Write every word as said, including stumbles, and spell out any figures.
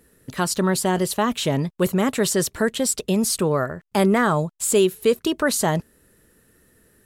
customer satisfaction with mattresses purchased in-store. And now, save fifty percent